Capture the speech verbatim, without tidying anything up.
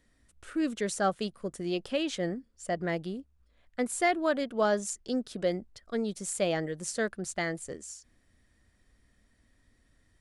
"Proved yourself equal to the occasion," said Maggie, "and said what it was incumbent on you to say under the circumstances."